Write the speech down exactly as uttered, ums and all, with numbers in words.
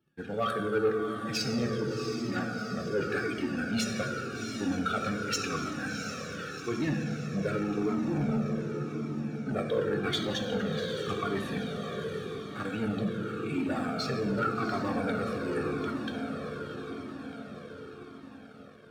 الظواهر بدأت insegnare una, una volta e una vista comunicata straordinaria. Pues bien, dando vuelta, la torre, las dos torres aparecen ardiendo y la segunda acababa de recibir el impacto.